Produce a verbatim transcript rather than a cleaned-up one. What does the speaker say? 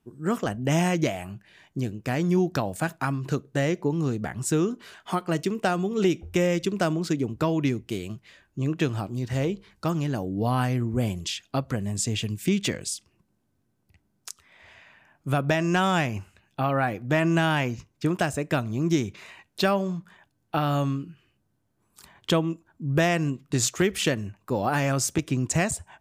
rất là đa dạng những cái nhu cầu phát âm thực tế của người bản xứ, hoặc là chúng ta muốn liệt kê, chúng ta muốn sử dụng câu điều kiện. Những trường hợp như thế có nghĩa là wide range of pronunciation features. Và band nine, alright, band nine chúng ta sẽ cần những gì? Trong um, trong band description của ai eo Speaking Test,